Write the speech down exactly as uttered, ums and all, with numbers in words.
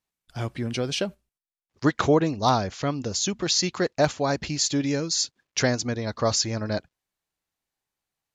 I hope you enjoy the show. Recording live from the super secret F Y P studios, transmitting across the internet.